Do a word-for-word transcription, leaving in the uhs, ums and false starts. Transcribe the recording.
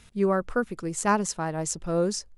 You are perfectly satisfied, I suppose?